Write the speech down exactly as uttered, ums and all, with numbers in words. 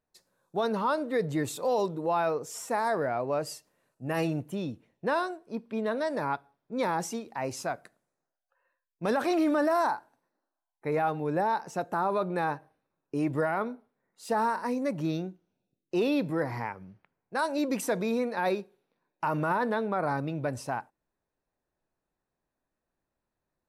one hundred years old while Sarah was ninety nang ipinanganak niya si Isaac. Malaking himala! Kaya mula sa tawag na Abram, siya ay naging Abraham, na ang ibig sabihin ay ama ng maraming bansa.